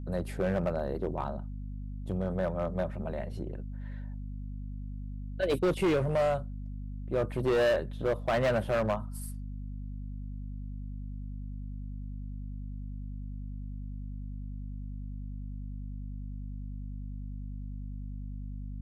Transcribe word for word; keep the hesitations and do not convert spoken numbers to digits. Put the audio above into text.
那群什么的也就完了，就没有没有没有没有什么联系了。那你过去有什么比较直接值得怀念的事儿吗？